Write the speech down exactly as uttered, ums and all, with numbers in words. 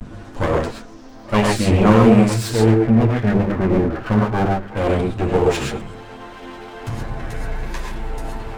Part. I see no necessary connection between comfort and devotion.